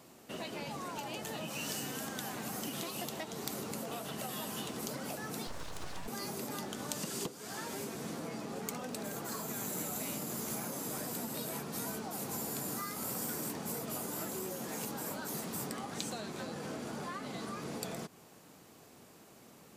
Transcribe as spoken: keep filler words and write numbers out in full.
So good.